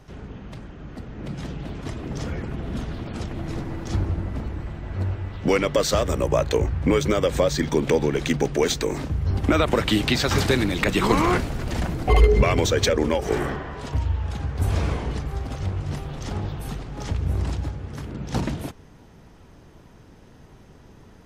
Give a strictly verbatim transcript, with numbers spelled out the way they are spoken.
Buena pasada, novato. No es nada fácil con todo el equipo puesto. Nada por aquí. Quizás estén en el callejón. Vamos a echar un ojo.